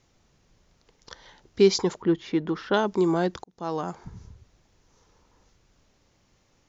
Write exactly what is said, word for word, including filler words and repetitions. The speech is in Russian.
песню включи душа обнимет купола